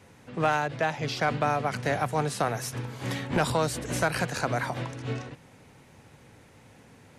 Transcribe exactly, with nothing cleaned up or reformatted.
و ده شب به وقت افغانستان است. نخست سرخط خبرها.